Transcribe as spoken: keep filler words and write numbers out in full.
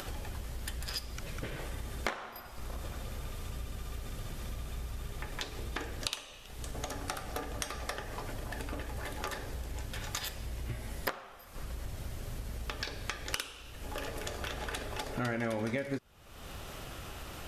Alright, now when we get this